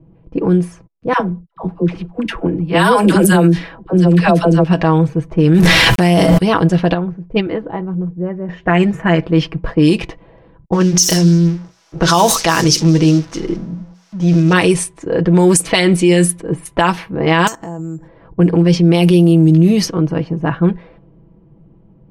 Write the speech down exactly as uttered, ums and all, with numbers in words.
die uns ja auch wirklich gut tun, ja, und unserem, unserem Körper, unserem Verdauungssystem. Weil ja, unser Verdauungssystem ist einfach noch sehr, sehr steinzeitlich geprägt und ähm, braucht gar nicht unbedingt die meist, the most fanciest stuff, ja, ähm, und irgendwelche mehrgängigen Menüs und solche Sachen.